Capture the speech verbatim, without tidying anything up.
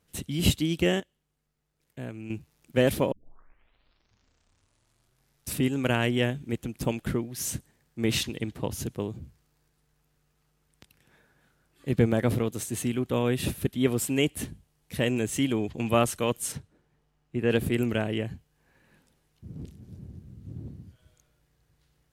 einsteigen, ähm, wer von euch die Filmreihe mit dem Tom Cruise Mission Impossible? Ich bin mega froh, dass der Silu da ist. Für die, die es nicht kennen, Silu, um was geht es in dieser Filmreihe?